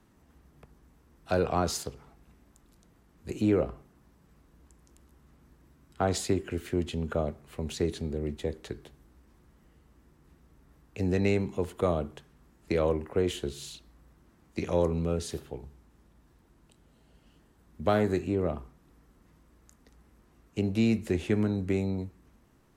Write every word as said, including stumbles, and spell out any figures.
Al-Asr, the era. I seek refuge in God from Satan the rejected. In the name of God, the All-Gracious, the All-Merciful. By the era. Indeed, the human being